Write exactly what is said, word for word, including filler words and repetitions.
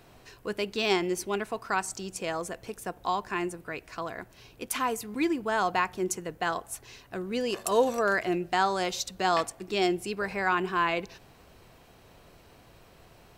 with, again, this wonderful cross details that picks up all kinds of great color. It ties really well back into the belts. A really over embellished belt, again, zebra hair on hide.